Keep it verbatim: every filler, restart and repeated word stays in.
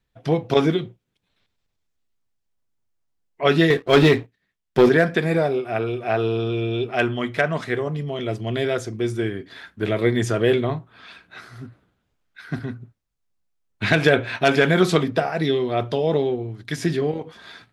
Po- podr- Oye, oye, podrían tener al, al, al, al moicano Jerónimo en las monedas en vez de, de la reina Isabel, ¿no? Al, llan- al llanero solitario, a Toro, qué sé yo.